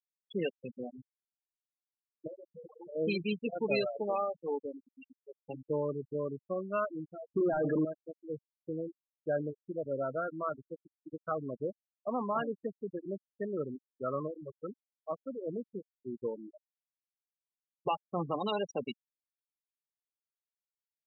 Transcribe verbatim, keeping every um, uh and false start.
şey yapıyorum. T V'ci kuryası vardı o dönem. Doğru doğru. Sonra internetin yaygınlaşması ve sitenin gelmesiyle beraber maalesef hiçbiri kalmadı. Ama maalesef de demek istemiyorum. Yalan olmasın. Aslında emek kesiydi onlar. Baktığın zaman öyle tabii.